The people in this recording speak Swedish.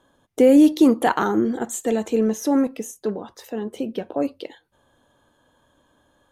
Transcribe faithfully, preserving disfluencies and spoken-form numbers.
Det gick inte an att ställa till med så mycket ståt för en tiggarpojke.